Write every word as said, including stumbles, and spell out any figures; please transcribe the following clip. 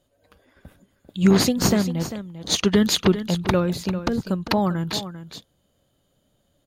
Using SemNet, students could employ simple components.